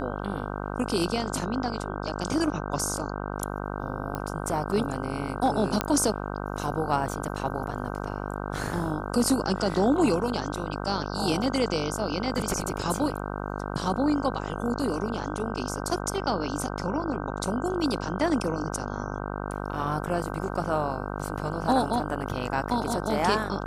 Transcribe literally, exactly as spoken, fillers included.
음. 그렇게 얘기하는 자민당이 좀 약간 태도를 바꿨어. 어, 진짜 그러면은 어, 그 어, 바꿨어. 바보가 진짜 바보가 맞나 보다. 어, 그래서 그러니까 너무 여론이 안 좋으니까 이 어. 얘네들에 대해서 얘네들이 그치, 지금 그치, 바보 그치. 바보인 거 말고도 여론이 안 좋은 게 있어. 첫째가 왜 이사 결혼을 막 전 국민이 반대하는 결혼을 했잖아. 아, 그래가지고 미국 가서 무슨 변호사랑 어, 어. 산다는 걔가 그게 어, 어, 첫째야? 어,